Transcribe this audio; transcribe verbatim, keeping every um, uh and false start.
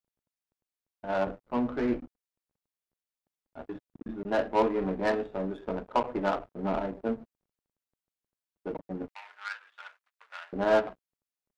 uh, concrete. I just, this is net volume again, so I'm just going to copy that from that item. So in the there.